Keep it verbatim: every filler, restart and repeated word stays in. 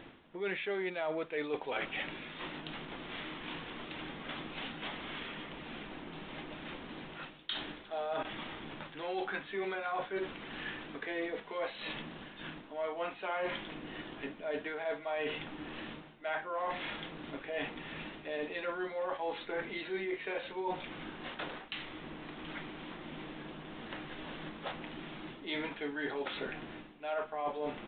We're going to show you now what they look like. Uh, normal concealment outfit. Okay, of course, on my one side, I, I do have my Makarov, okay, and inner remote holster, easily accessible, even to reholster, not a problem.